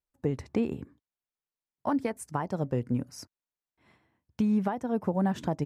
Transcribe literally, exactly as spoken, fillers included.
bild punkt de. Und jetzt weitere Bild News. Die weitere Corona-Strategie